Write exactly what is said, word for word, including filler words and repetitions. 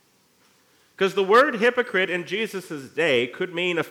Because the word hypocrite in Jesus' day could mean a